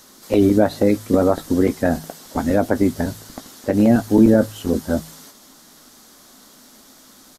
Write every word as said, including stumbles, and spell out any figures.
Ell va ser qui va descobrir que, quan era petita, tenia oïda absoluta.